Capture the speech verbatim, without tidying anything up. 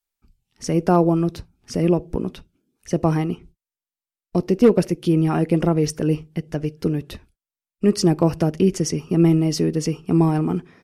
Se ei tauonnut, se ei loppunut. Se paheni. Otti tiukasti kiinni ja oikein ravisteli, että vittu nyt. Nyt sinä kohtaat itsesi ja menneisyytesi ja maailman,